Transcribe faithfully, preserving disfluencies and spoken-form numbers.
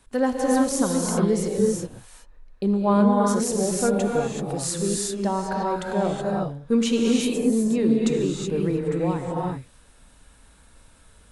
The letters were signed Elizabeth. In one was a small photograph of a sweet, dark-eyed girl, whom she instantly knew to be the bereaved wife.